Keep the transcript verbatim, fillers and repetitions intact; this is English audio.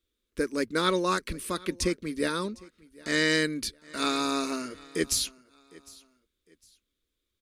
that like not a lot can fucking take me down, and uh, it's